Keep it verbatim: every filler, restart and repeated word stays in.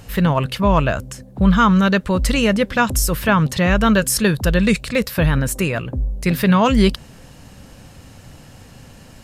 finalkvalet. Hon hamnade på tredje plats och framträdandet slutade lyckligt för hennes del. Till final gick